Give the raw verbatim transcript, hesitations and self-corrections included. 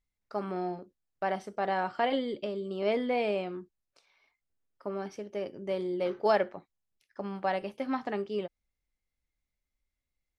como para, se- para bajar el, el nivel de, ¿cómo decirte?, del, del cuerpo, como para que estés más tranquilo.